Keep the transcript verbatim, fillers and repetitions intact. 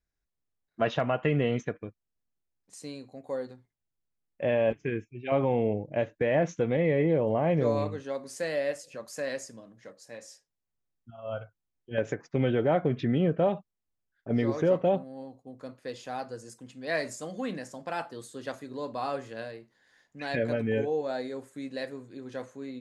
Vai chamar tendência, pô. Sim, concordo. É, vocês jogam F P S também aí, online? Jogo, Um... jogo C S, jogo C S, mano, jogo C S. Da hora. É, você costuma jogar com o timinho e tal? Amigo Jogo, seu e jogo tal? com, com o campo fechado, às vezes com time. É, eles são ruins, né? São prata. Eu sou, já fui global já. E na É época do maneiro. Gol, aí eu fui level, eu já fui